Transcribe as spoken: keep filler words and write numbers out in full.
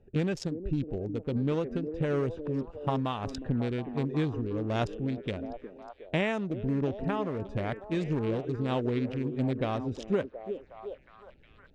innocent people that the militant terrorist group Hamas committed in Israel last weekend, and the brutal counterattack Israel is now waging in the Gaza Strip.